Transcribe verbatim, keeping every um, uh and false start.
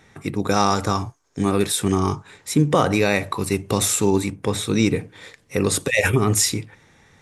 educata, una persona simpatica, ecco, se posso, se posso dire, e lo spero, anzi.